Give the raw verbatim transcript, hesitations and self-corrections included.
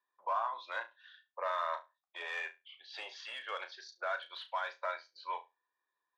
Barros, né, para é, sensível à necessidade dos pais estarem se deslocando